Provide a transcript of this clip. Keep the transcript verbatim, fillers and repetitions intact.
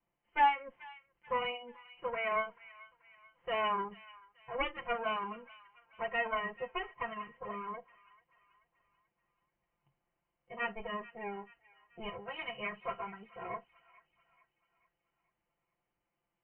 friends going to Wales, so I wasn't alone like I was the first time I went to Wales and had to go through the Atlanta airport by myself.